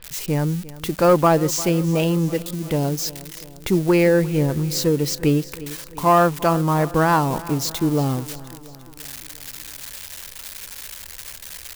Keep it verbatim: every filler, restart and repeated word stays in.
him, to go by the same name that he does, to wear him, so to speak, carved on my brow is to love.